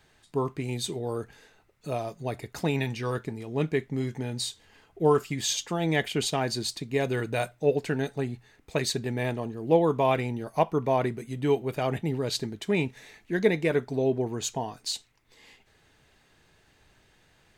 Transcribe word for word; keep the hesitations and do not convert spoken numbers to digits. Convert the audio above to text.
burpees or uh, like a clean and jerk in the Olympic movements, or if you string exercises together that alternately place a demand on your lower body and your upper body, but you do it without any rest in between, you're going to get a global response.